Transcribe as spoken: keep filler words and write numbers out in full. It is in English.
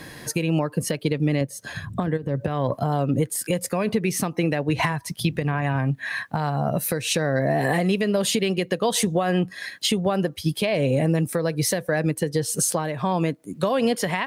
getting more consecutive minutes under their belt. Um, it's it's going to be something that we have to keep an eye on uh, for sure. And even though she didn't get the goal, she won she won the P K. And then for, like you said, for Edmonton to just slot it home, it going into half.